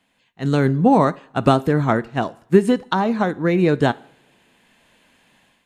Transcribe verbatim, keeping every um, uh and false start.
and learn more about their heart health. Visit i heart radio dot com.